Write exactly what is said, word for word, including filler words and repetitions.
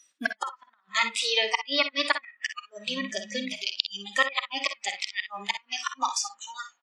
มันตอบสนองทันทีโดยการที่ยังไม่ตระหนักอารมณ์ที่มันเกิดขึ้นกับตัวเองมันก็ทำให้การจัดการอารมณ์ได้ไม่ค่อยเหมาะสมเท่าไหร่